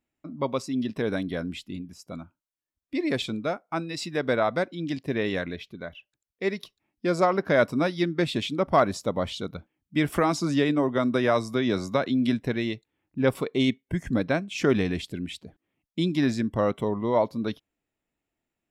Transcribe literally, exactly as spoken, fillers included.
Babası İngiltere'den gelmişti Hindistan'a. Bir yaşında annesiyle beraber İngiltere'ye yerleştiler. Eric, yazarlık hayatına yirmi beş yaşında Paris'te başladı. Bir Fransız yayın organında yazdığı yazıda İngiltere'yi lafı eğip bükmeden şöyle eleştirmişti. İngiliz İmparatorluğu altındaki